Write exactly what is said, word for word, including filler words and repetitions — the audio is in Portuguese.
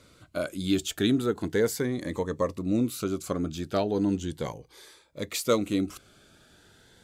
Uh, e estes crimes acontecem em qualquer parte do mundo, seja de forma digital ou não digital. A questão que é importante